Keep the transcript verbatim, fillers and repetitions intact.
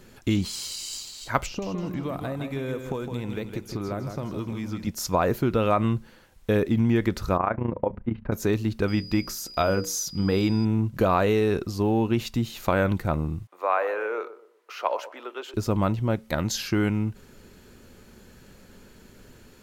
Ich habe schon über einige Folgen hinweg jetzt so langsam irgendwie so die Zweifel daran äh, in mir getragen, ob ich tatsächlich Daveed Diggs als Main Guy so richtig feiern kann. Weil schauspielerisch ist er manchmal ganz schön